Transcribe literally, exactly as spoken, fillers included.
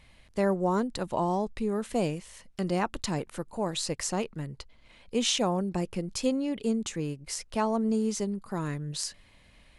Their want of all pure faith and appetite for coarse excitement is shown by continued intrigues, calumnies, and crimes.